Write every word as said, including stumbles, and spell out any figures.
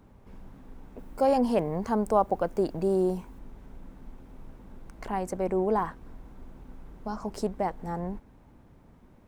ก็ยังเห็นทำตัวปกติดีใครจะไปรู้ล่ะว่าเขาคิดแบบนั้น